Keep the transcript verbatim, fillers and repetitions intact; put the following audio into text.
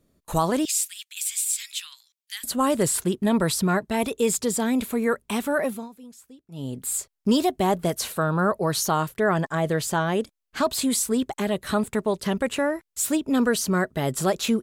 Quality sleep is essential. That's why the Sleep Number Smart Bed is designed for your ever-evolving sleep needs. Need a bed that's firmer or softer on either side? Helps you sleep at a comfortable temperature? Sleep Number Smart Beds let you